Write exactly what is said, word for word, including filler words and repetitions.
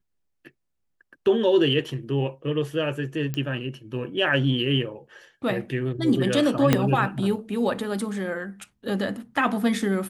东欧的也挺多，俄罗斯啊这这些地方也挺多，亚裔也有，呃，对，比如说那你们真的这个韩多元化，国的啊，比比我这个就是呃的大部分是